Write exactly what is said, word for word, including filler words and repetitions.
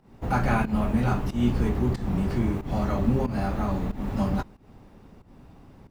อาการนอนไม่หลับที่เคยพูดถึงนี้คือพอเราง่วงแล้วเรานอนหลับ